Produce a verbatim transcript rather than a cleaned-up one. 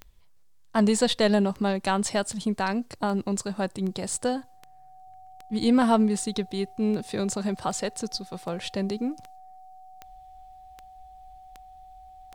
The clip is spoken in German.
An dieser Stelle nochmal ganz herzlichen Dank an unsere heutigen Gäste. Wie immer haben wir Sie gebeten, für uns noch ein paar Sätze zu vervollständigen.